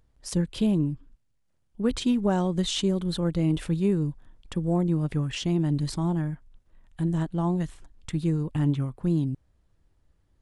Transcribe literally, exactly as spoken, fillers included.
Sir King, wit ye well this shield was ordained for you, to warn you of your shame and dishonour, and that longeth to you and your queen.